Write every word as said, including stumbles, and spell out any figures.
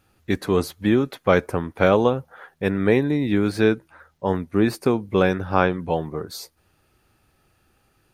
It was built by Tampella and mainly used on Bristol Blenheim bombers.